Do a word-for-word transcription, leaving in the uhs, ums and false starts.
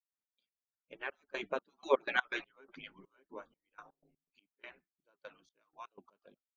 Enartek aipatu du ordenagailuek libruek baino iraungipen-data luzeagoa daukatela.